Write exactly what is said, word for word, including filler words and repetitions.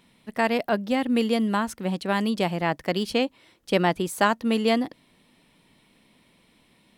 સરકારે અગિયાર million mask વહેંચવાની જાહેરાત કરી છે, જેમાંથી સાત મિલિયન